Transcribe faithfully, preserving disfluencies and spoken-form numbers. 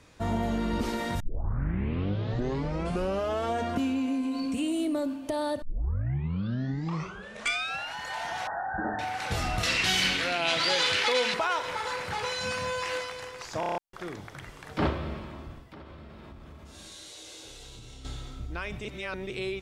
Bati di magtat. Grabe. Tumpak! Song two. nineteen ninety-eight.